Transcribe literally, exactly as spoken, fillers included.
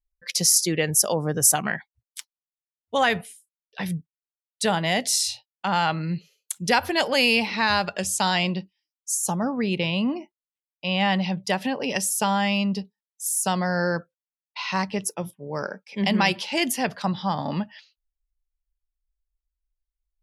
to students over the summer? Well, I've I've done it. Um, definitely have assigned summer reading and have definitely assigned summer packets of work. Mm-hmm. And my kids have come home